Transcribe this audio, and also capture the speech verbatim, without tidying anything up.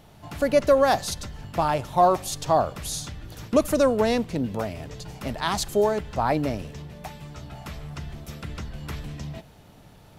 Forget the Rest by Harps Tarps. Look for the Ramkin brand and ask for it by name.